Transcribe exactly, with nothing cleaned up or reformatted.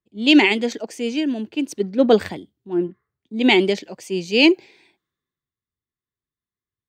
اللي ما عندهاش الاكسجين ممكن تبدلو بالخل. المهم اللي ما عندهاش الاكسجين